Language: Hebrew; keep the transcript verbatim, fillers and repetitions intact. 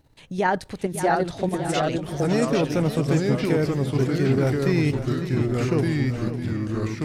יעד פוטנציאלי לחומרים. אני הייתי רוצה לנסות להתמקד, כי לדעתי,